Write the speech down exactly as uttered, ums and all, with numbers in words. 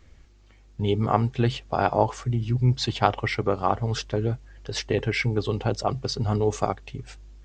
Nebenamtlich war er auch für die jugendpsychiatrische Beratungsstelle des städtischen Gesundheitsamtes in Hannover aktiv.